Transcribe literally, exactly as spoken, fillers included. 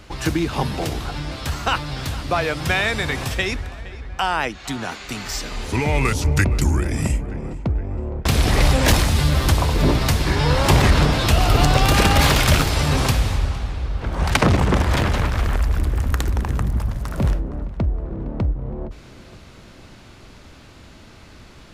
To be humbled. Ha! By a man in a cape? I do not think so. Flawless victory.